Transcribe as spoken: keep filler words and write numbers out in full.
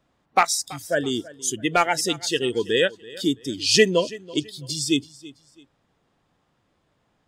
Parce qu'il fallait se débarrasser de Thierry Robert, qui était gênant et qui disait